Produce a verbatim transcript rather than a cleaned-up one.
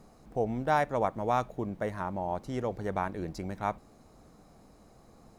ผมได้ประวัติมาว่าคุณไปหาหมอที่โรงพยาบาลอื่นจริงไหมครับ